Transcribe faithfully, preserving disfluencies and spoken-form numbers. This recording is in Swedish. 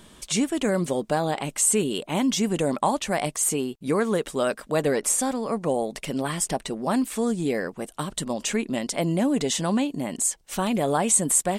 Juvederm Volbella X C and Juvederm Ultra X C, your lip look, whether it's subtle or bold, can last up to one full year with optimal treatment and no additional maintenance. Find a licensed specialist